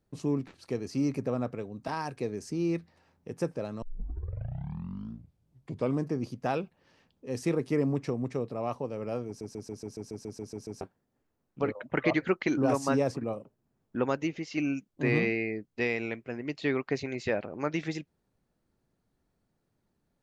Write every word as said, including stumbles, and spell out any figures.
cónsul, pues, qué decir, qué te van a preguntar, qué decir, etcétera, ¿no? Totalmente digital, eh, sí requiere mucho, mucho trabajo, de verdad. es- es- es- es- es- es- es- es- es- es- Por- Lo, Porque yo creo que lo lo más, hacías y lo... lo más difícil Ujú. de, del emprendimiento, yo creo que es iniciar. Más difícil